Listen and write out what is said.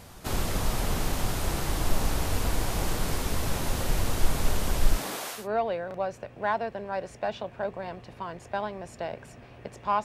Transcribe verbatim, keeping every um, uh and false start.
Earlier was that rather than write a special program to find spelling mistakes, it's possible